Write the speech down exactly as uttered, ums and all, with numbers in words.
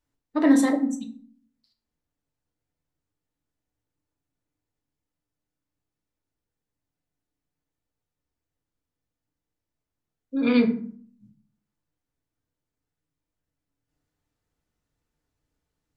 Aku penasaran sih. Mm-mm.